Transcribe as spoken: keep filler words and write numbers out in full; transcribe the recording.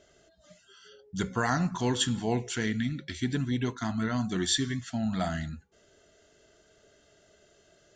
The prank calls involved training a hidden video camera on the receiving phone line.